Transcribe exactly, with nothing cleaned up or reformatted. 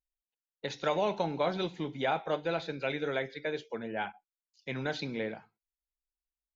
Es troba al congost del Fluvià prop de la central hidroelèctrica d'Esponellà, en una cinglera.